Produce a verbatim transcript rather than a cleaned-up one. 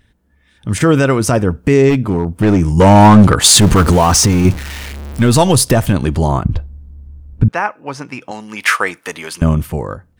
I'm sure that it was either big or really long or super glossy, and it was almost definitely blonde. But that wasn't the only trait that he was known for.